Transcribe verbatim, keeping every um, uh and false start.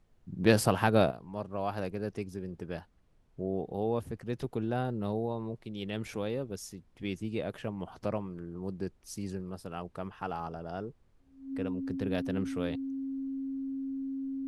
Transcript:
بيحصل حاجة مرة واحدة كده تجذب انتباه. وهو فكرته كلها ان هو ممكن ينام شوية بس بتيجي اكشن محترم لمدة سيزون مثلا او كام حلقة على الاقل، كده ممكن ترجع تنام شوية.